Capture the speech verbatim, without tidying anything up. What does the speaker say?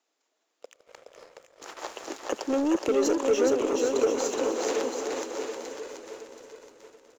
отмени перезагружение устройства